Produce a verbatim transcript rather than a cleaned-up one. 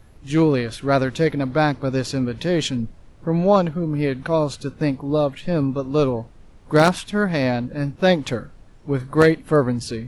Julius, rather taken aback by this invitation, from one whom he had cause to think loved him but little, grasped her hand and thanked her with great fervency.